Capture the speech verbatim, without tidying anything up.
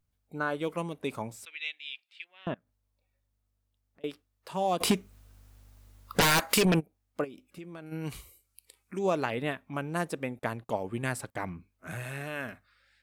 นายกรัฐมนตรีของสวีเดนอีกที่ว่าไอ้ท่อที่ก๊าซที่มันปริที่มันรั่วไหลเนี่ยมันน่าจะเป็นการก่อวินาศกรรมอ่า